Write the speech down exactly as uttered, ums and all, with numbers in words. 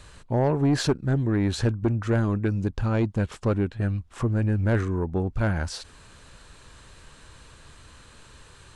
All recent memories had been drowned in the tide that flooded him from an immeasurable past.